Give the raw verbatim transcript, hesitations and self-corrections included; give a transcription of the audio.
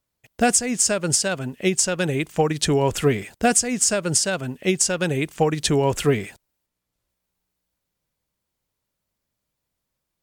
That's eight seven seven, eight seven eight, four two zero three. That's eight seven seven, eight seven eight, four two zero three.